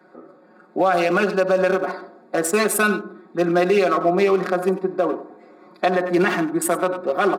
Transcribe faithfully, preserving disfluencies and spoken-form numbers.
وهي مجلبة للربح أساسا للمالية العمومية ولخزينة الدولة التي نحن بصدد غلق